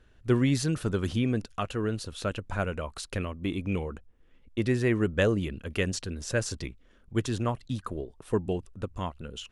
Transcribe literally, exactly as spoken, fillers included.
The reason for the vehement utterance of such a paradox cannot be ignored. It is a rebellion against a necessity which is not equal for both the partners.